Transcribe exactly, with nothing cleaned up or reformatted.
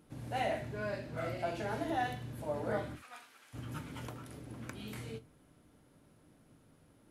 There. Good. Great. Touch her on the head. Forward.